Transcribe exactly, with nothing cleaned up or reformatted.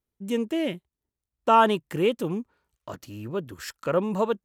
विद्यन्ते, तानि क्रेतुम् अतीव दुष्करं भवति।